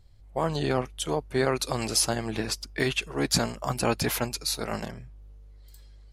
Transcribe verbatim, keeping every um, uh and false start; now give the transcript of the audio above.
One year two appeared on the same list, each written under a different pseudonym.